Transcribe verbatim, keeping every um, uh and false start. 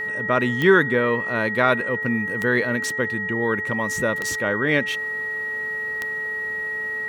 About a year ago, uh, God opened a very unexpected door to come on staff at Sky Ranch.